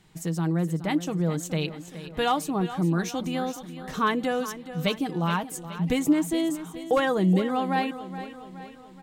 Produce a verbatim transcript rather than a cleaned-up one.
on residential real estate, but also on commercial deals, condos, vacant lots, businesses, oil and mineral rights.